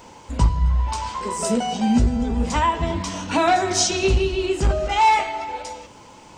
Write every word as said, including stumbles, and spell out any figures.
'Cause if you haven't heard, she's a